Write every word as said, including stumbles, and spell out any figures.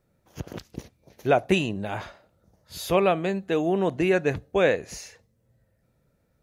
Latina, solamente unos días después.